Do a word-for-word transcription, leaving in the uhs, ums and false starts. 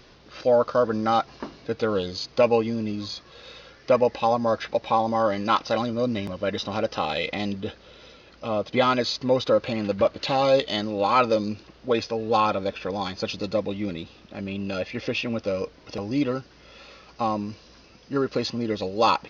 fluorocarbon knot that there is. Double unis, double polymer, triple polymer, and knots I don't even know the name of. I just know how to tie. And uh, to be honest, most are a pain in the butt to tie, and a lot of them waste a lot of extra line, such as the double uni. I mean, uh, if you're fishing with a with a leader, um, you're replacing leaders a lot.